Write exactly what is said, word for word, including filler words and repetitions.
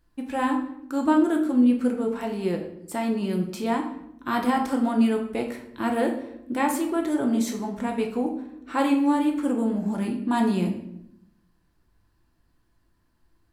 फ्रा गोबां रोखोमनि फोरबो फालियो जायनि ओंथिया आधा धर्मनिरपेक्ष आरो गासैबो धोरोमनि सुबुंफ्रा बेखौ हारिमुआरि फोरबो महरै मानियो।